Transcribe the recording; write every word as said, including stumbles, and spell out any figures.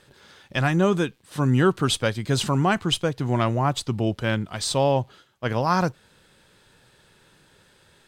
And I know that from your perspective, because from my perspective, when I watched the bullpen, I saw like a lot of